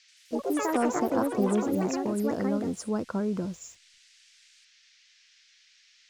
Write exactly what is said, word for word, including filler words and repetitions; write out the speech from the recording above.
Eighteen stalls set out tables in its foyer along its wide corridors.